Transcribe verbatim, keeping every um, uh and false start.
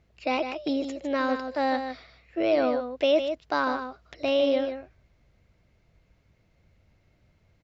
Jack is not a real baseball player.